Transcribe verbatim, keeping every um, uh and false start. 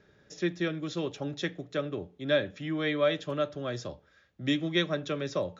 스트리트 연구소 정책국장도 이날 브이오에이와의 전화통화에서 미국의 관점에서